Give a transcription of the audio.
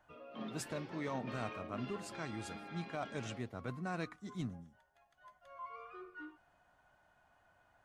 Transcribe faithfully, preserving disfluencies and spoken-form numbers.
Występują Beata Bandurska, Józef Nika, Elżbieta Bednarek i inni.